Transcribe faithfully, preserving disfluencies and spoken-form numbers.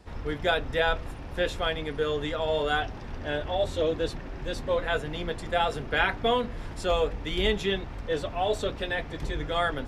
We've got depth, fish finding ability, all of that. And also this this boat has a NEMA two thousand backbone, so the engine is also connected to the Garmin.